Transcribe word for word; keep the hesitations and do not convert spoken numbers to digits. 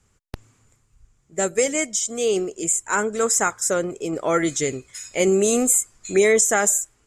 The village name is Anglo Saxon in origin, and means "Myrsa's